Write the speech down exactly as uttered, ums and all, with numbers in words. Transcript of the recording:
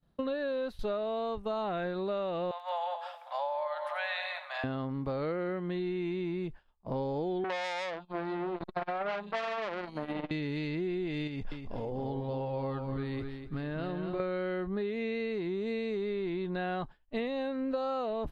of thy love, O Lord, remember me. O Lord, remember me. O Lord, remember me now in the